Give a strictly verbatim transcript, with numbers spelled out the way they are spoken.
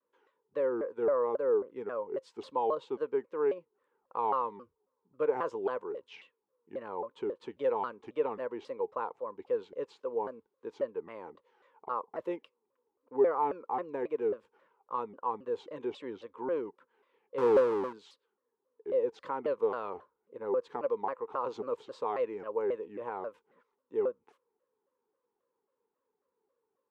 There, there are other, you know, it's the smallest of the big three, um, but it has leverage, you know, to, to get on, to get on every single platform because it's the one that's in demand. Uh, I think where I'm, I'm negative on, on this industry as a group is it's kind of a, you know, it's kind of a microcosm of society in a way that you have, you know,